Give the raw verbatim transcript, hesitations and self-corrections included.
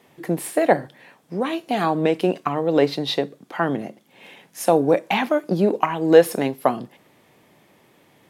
Consider right now making our relationship permanent. So wherever you are listening from,